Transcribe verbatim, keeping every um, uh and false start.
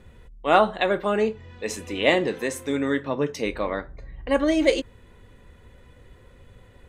Well, everybody, this is the end of this Lunar Republic takeover, and I believe it